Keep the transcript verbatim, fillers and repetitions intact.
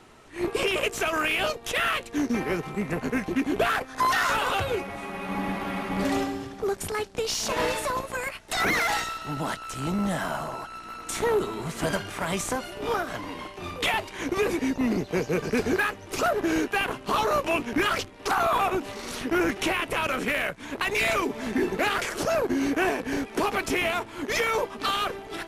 It's a real cat! Looks like this show's over. What do you know? Two for the price of one. Get that, that horrible cat out of here! And you, puppeteer, you are